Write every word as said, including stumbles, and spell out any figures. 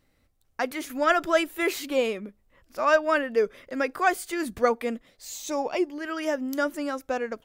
I just want to play Fish Game. That's all I want to do. And my Quest two is broken, so I literally have nothing else better to